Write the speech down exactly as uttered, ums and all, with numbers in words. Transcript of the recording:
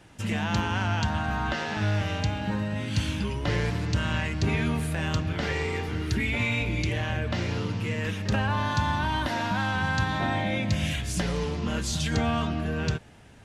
Stronger.